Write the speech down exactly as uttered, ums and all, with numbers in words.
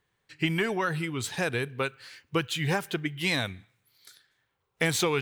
He knew where he was headed, but, but you have to begin. And so as